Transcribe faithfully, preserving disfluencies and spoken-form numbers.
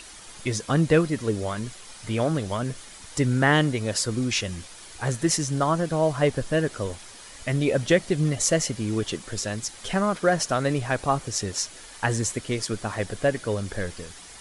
is undoubtedly one, the only one, demanding a solution, as this is not at all hypothetical, and the objective necessity which it presents cannot rest on any hypothesis, as is the case with the hypothetical imperative.